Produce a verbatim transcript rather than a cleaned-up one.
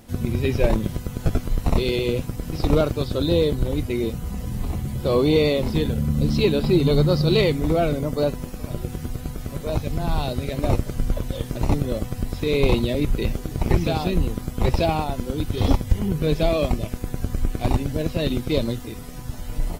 dieciséis años. Eh, es un lugar todo solemne, viste que todo bien. El cielo. El cielo, sí, lo que todo solemne, un lugar donde no podés, no podés hacer nada, tenés que andar haciendo señas, viste, rezando, rezando, viste, toda esa onda, a la inversa del infierno, viste.